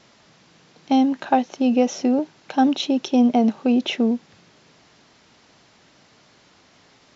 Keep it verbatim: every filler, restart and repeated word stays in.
M Karthigesu Kum Chee Kin and Hoey Choo